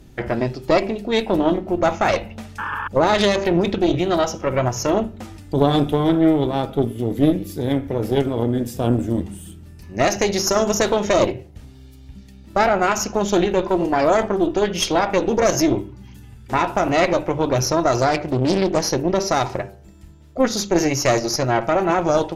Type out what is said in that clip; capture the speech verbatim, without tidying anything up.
Departamento Técnico e Econômico da FAEP. Olá, Jeffrey, muito bem-vindo à nossa programação. Olá, Antônio, olá a todos os ouvintes, é um prazer novamente estarmos juntos. Nesta edição você confere: Paraná se consolida como o maior produtor de tilápia do Brasil. Mapa nega a prorrogação das A R C do milho da segunda safra. Cursos presenciais do Senar Paraná voltam